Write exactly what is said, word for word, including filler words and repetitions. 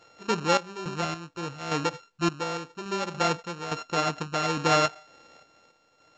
it is rarely wrong to hold the ball clear but was caught by the